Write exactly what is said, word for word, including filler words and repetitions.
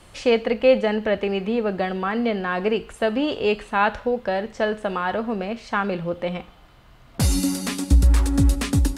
क्षेत्र के जनप्रतिनिधि व गणमान्य नागरिक सभी एक साथ होकर चल समारोह में शामिल होते हैं।